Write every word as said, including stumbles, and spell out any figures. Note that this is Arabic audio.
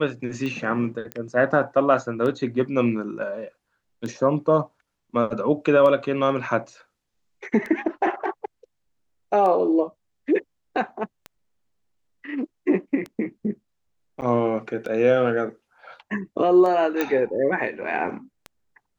ما تتنسيش يا عم، انت كان ساعتها هتطلع سندوتش الجبنة من ال- من الشنطة مدعوك كده ولا كأنه عامل حادثة. اه والله. اه كانت أيام يا جدع. والله العظيم كانت ايام حلوه يا عم.